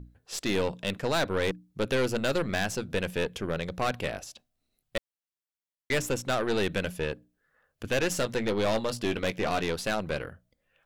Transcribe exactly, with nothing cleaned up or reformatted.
steal, and collaborate, but there is another massive benefit to running a podcast. I guess that's not really a benefit, but that is something that we all must do to make the audio sound better.